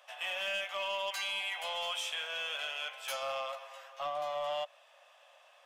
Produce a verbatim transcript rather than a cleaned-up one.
Jego miłosierdzia.